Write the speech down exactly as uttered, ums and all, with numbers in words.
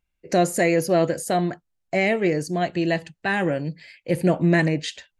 It does say as well that some areas might be left barren if not managed